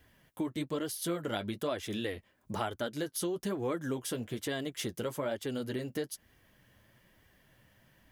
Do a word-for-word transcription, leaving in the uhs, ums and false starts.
कोटी परस चड राबितो आशिल्ले, भारतांतले चवथे व्हड लोकसंख्येचे आनी क्षेत्रफळाचे नदरेन ते